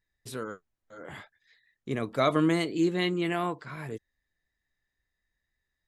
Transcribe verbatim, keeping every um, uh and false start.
or, or you know, government even, you know, God, it